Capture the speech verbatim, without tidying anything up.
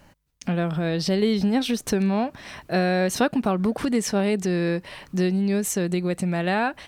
Alors, euh, j'allais y venir justement. Euh, c'est vrai qu'on parle beaucoup des soirées de, de Niños de Guatemala.